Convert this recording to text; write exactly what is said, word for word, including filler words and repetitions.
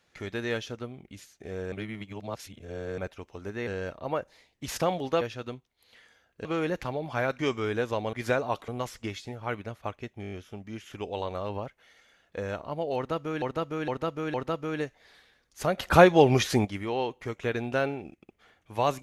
Köyde de yaşadım. İs- e, bir Yılmaz e, metropolde de e, ama İstanbul'da yaşadım. E, Böyle tamam hayat diyor böyle zaman güzel aklın nasıl geçtiğini harbiden fark etmiyorsun. Bir sürü olanağı var. E, ama orada böyle orada böyle orada böyle orada böyle sanki kaybolmuşsun gibi o köklerinden vazgeçmişsin